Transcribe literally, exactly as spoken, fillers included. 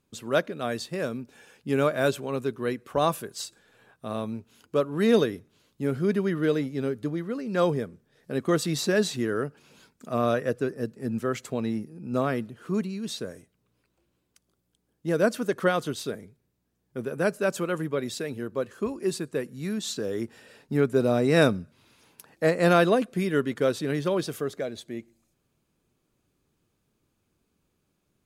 recognize him, you know, as one of the great prophets. Um, but really, you know, who do we really, you know, do we really know him? And of course, he says here uh, at the at, in verse twenty-nine, who do you say? Yeah, that's what the crowds are saying. That's that's what everybody's saying here. But who is it that you say, you know, that I am? And, and I like Peter because, you know, he's always the first guy to speak.